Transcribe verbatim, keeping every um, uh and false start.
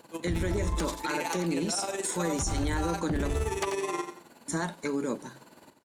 El proyecto Artemis fue diseñado con el objetivo de colonizar Europa.